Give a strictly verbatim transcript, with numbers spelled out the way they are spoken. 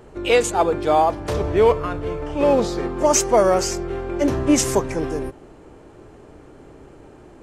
It's our job to build an inclusive, prosperous, and peaceful continent.